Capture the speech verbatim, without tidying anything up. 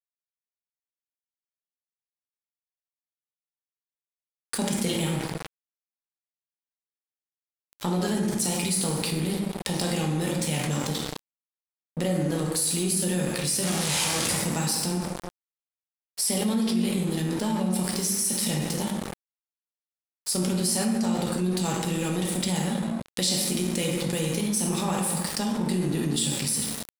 Kapittel én. Han hadde ventet seg krystallkuler, pentagrammer og teblader. Brennende vokslys og røkelser var helt forbauset ham. Selv om han ikke ville innrømme det, hadde han faktisk sett frem til det. Som produsent av dokumentarprogrammer for T V beskjeftiget David Brady seg med harde fakta og grundige undersøkelser.